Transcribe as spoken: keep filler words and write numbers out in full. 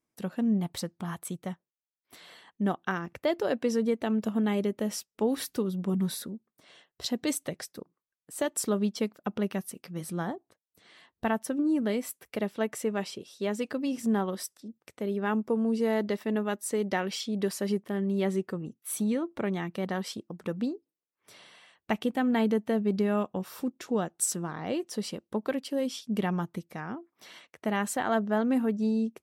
trochu nepředplácíte. No a k této epizodě tam toho najdete spoustu z bonusů. Přepis textu, set slovíček v aplikaci Quizlet, pracovní list k reflexi vašich jazykových znalostí, který vám pomůže definovat si další dosažitelný jazykový cíl pro nějaké další období. Taky tam najdete video o Futur dva, což je pokročilejší gramatika, která se ale velmi hodí k